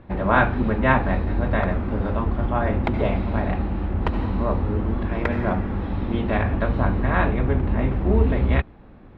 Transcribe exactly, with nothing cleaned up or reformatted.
แต่ว่าคือมันยากแหละเข้าใจแหละเธอก็ต้องค่อยๆชี้แจงเข้าไปแหละเพราะแบบคือไทยมันแบบมีแต่ตำสั่งหน้าอะไรเงี้ยเป็นไทยฟู้ดอะไรเงี้ย